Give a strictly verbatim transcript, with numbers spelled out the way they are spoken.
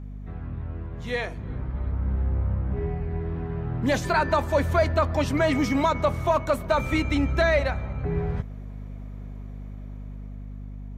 Yeah. Minha estrada foi feita com os mesmos motherfuckers da vida inteira.